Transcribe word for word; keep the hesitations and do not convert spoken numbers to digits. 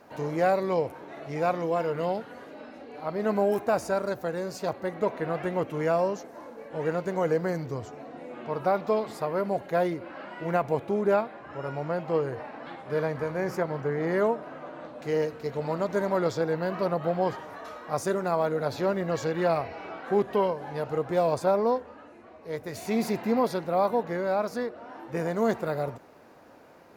Estudiarlo y dar lugar o no. A mí no me gusta hacer referencia a aspectos que no tengo estudiados o que no tengo elementos. Por tanto, sabemos que hay una postura, por el momento, de, de la Intendencia de Montevideo, que, que como no tenemos los elementos no podemos hacer una valoración y no sería justo ni apropiado hacerlo. Este, sí insistimos en el trabajo que debe darse desde nuestra cartera.